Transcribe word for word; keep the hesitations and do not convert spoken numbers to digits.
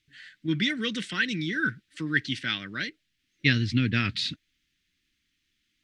will be a real defining year for Rickie Fowler, right? Yeah, there's no doubt.